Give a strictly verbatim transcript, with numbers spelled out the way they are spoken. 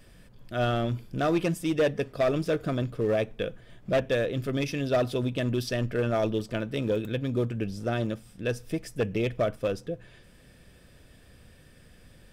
Um, now we can see that the columns are come in correct, uh, but uh, information is also, we can do center and all those kind of things. Uh, let me go to the design of, let's fix the date part first.